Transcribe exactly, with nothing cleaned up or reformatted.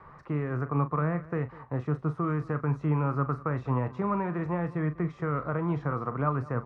законопроекти, що стосуються пенсійного забезпечення. Чим вони відрізняються від тих, що раніше розроблялися?